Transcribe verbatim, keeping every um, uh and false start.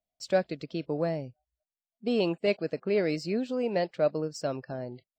instructed to keep away. Being thick with the Clearys usually meant trouble of some kind.